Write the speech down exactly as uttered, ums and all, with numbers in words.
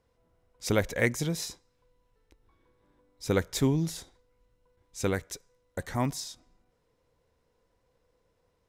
Select Exodus, select Tools, select Accounts,